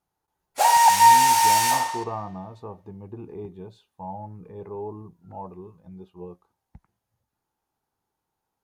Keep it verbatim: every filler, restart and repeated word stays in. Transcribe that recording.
Many Jain Puranas of the Middle Ages found a role model in this work.